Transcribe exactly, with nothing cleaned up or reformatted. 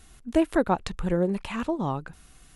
They forgot to put her in the catalog.